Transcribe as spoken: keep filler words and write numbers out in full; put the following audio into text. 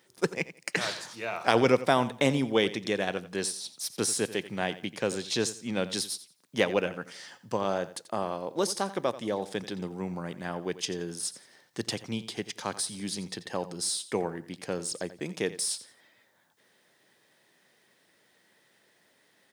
yeah. I would have found any way to get out of this specific night because it's just, you know, just, yeah, whatever. But uh, let's talk about the elephant in the room right now, which is the technique Hitchcock's using to tell this story, because I think it's